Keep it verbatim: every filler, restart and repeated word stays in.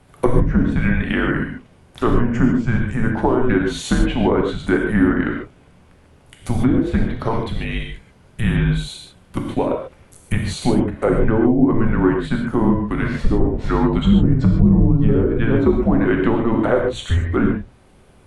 of interest in an area, of interest in, in a quality that essentializes that area. The last thing to come to me is the plot. It's like, I know I'm in the right zip code, but I don't know the story. It's a little, yeah, and at some point I don't know at the street, but it